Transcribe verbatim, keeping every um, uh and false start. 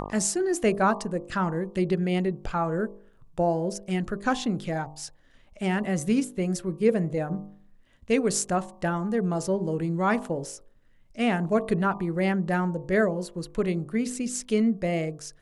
As soon as they got to the counter, they demanded powder, balls, and percussion caps, and as these things were given them, they were stuffed down their muzzle-loading rifles, and what could not be rammed down the barrels was put in greasy skinned bags